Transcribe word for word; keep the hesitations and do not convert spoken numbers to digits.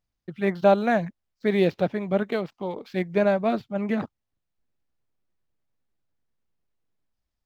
Flex डालना है, फिर ये स्टफिंग भर के उसको सेक देना है, बस बन गया।